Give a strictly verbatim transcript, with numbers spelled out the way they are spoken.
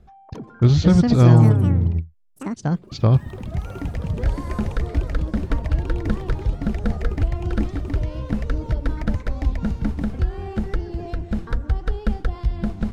Does this have its own stuff? Stuff?